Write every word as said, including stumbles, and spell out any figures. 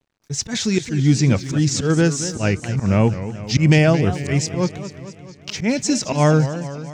especially if you're using a free service like, I don't know, Gmail or Facebook, chances are